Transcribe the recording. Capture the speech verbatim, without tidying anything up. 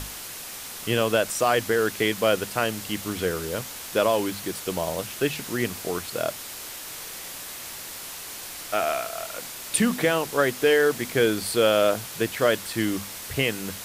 you know, that side barricade by the timekeeper's area. That always gets demolished. They should reinforce that. Uh, two count right there because uh, they tried to pin